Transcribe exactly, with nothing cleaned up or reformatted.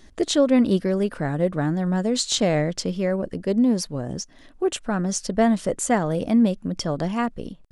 The children eagerly crowded round their mother's chair to hear what the good news was, which promised to benefit Sally and make Matilda happy.